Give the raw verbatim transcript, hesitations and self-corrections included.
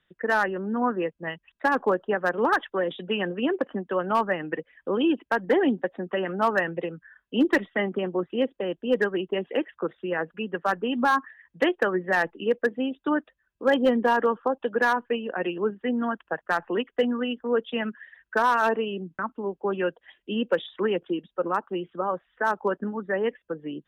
krājuma novietnē, sākot jau ar Lāčplēša dienu vienpadsmito novembri līdz pat deviņpadsmitajam novembrim. Interesantiem būs iespēja piedalīties ekskursijās gidu vadībā, detalizēti iepazīstot leģendāro fotogrāfiju, arī uzzinot par tās likteņu līkločiem, kā arī aplūkojot īpašas liecības par Latvijas valsts sākotnes muzeja ekspozīciju.